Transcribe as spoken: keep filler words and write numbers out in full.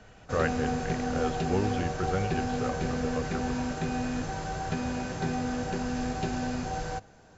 cried Henry, as Wolsey presented himself at the usher room.